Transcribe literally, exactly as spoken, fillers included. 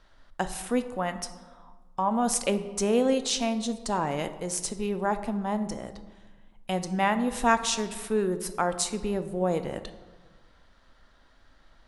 A frequent, almost a daily change of diet is to be recommended, and manufactured foods are to be avoided.